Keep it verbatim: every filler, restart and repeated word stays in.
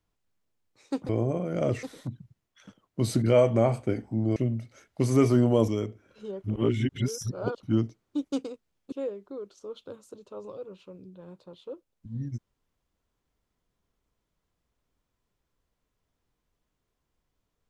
Oh, ja, sch- musste gerade nachdenken. Stimmt. Musste deswegen nochmal sein. Ja, Weil gut. G P S Ja. wird. Okay, gut. So schnell hast du die tausend Euro schon in der Tasche.